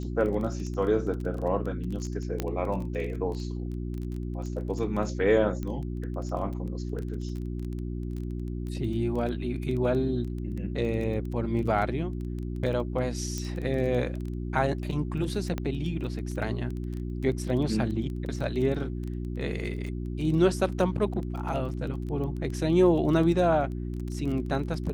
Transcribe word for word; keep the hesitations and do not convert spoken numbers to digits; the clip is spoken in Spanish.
de algunas historias de terror de niños que se volaron dedos o, o hasta cosas más feas, ¿no? Que pasaban con los cohetes. Sí, igual, i- igual Ujú. eh, por mi barrio, pero pues eh, a- incluso ese peligro se extraña. Yo extraño Ujú. salir, salir eh, y no estar tan preocupado, te lo juro. Extraño una vida sin tantas